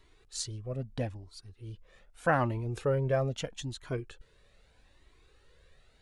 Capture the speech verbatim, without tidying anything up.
"See, what a devil," said he, frowning and throwing down the Chechen's coat.